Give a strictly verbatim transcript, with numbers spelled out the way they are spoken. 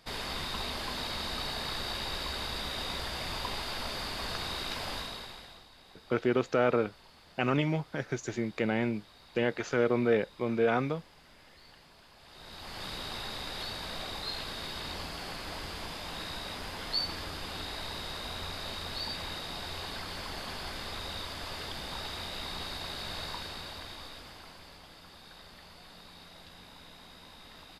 Prefiero estar anónimo, este, sin que nadie tenga que saber dónde, dónde ando.